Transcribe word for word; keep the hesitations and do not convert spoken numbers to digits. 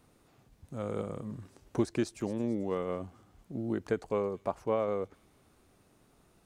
euh, pose question ou, euh, ou est peut-être euh, parfois euh,